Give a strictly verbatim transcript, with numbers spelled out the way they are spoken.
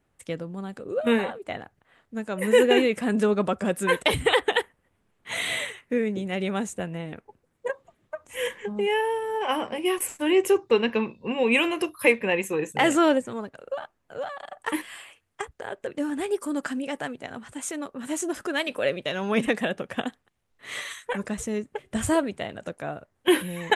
ですけども、なんかうわはい。ーみたいな、なんかむずがゆい感情が爆発みたいな風になりましたね。そういやー、あ、いや、それちょっとなんかもういろんなとこ痒くなりそうですあ、ね。そうです。もうなんか、うわ、うわ、あったあった。でも何この髪型みたいな。私の、私の服何これみたいな思いながらとか。昔、ダサみたいなとか、も